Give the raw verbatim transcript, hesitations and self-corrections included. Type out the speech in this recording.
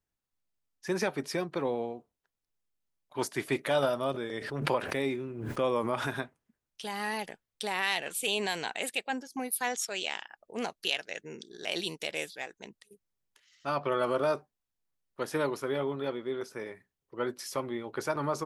Ciencia ficción, pero justificada, ¿no? De un porqué y un todo, ¿no? Claro, claro, sí, no, no, es que cuando es muy falso ya uno pierde el el interés realmente. No, pero la verdad, pues sí me gustaría algún día vivir ese apocalipsis zombie, aunque sea nomás